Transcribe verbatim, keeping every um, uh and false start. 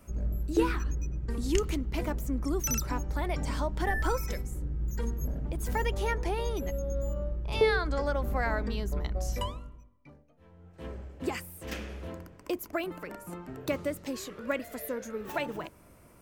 Yeah, you can pick up some glue from Craft Planet to help put up posters. It's for the campaign. And a little for our amusement. Yes, it's Brain Freeze. Get this patient ready for surgery right away.